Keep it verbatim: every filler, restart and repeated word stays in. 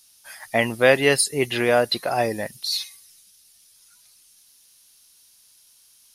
and various Adriatic islands.